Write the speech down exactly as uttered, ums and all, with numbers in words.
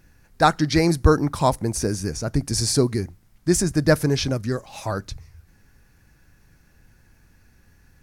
Doctor James Burton Kaufman says this. I think this is so good. This is the definition of your heart.